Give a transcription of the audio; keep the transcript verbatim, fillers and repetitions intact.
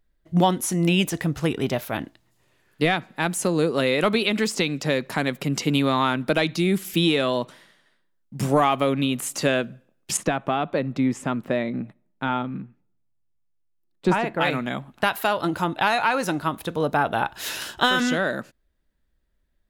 wants and needs are completely different. Yeah, absolutely. It'll be interesting to kind of continue on, but I do feel Bravo needs to step up and do something. Um, just I, to, I don't know. That felt uncomfortable. I, I was uncomfortable about that. Um, For sure.